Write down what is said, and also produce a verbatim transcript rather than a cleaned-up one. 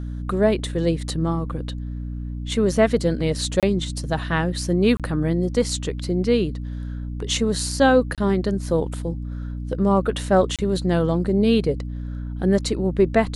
great relief to Margaret. She was evidently a stranger to the house, a newcomer in the district indeed, but she was so kind and thoughtful that Margaret felt she was no longer needed, and that it would be better